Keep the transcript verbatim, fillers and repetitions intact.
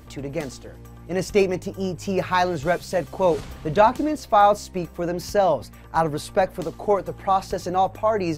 against her. In a statement to E T, Highlands rep said, quote, "The documents filed speak for themselves. Out of respect for the court, the process, and all parties,